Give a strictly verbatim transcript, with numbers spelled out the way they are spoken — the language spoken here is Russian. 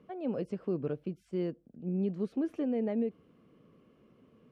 этих выборов, ведь недвусмысленные намеки